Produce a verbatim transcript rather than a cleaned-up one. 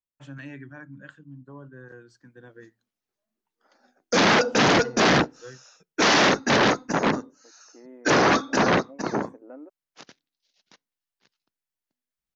عشان ايه اجيبها لك من الاخر من دول الاسكندنافيه. فاهم ازاي؟ اوكي، ممكن فنلندا.